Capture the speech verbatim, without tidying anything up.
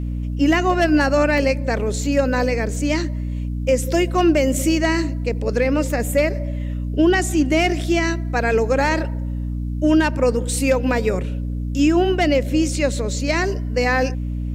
Y la gobernadora electa Rocío Nale García, estoy convencida que podremos hacer una sinergia para lograr una producción mayor y un beneficio social de al